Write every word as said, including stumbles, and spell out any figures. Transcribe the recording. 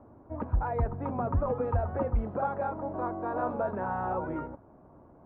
ayatima sobela baby mpaka kukakalamba nawe.